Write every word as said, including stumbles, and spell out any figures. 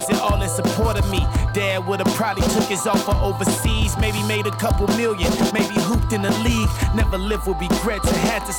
and all in support of me. Dad would've probably took his offer overseas. Maybe made a couple million, maybe hooped in the league. Never lived with regrets and had to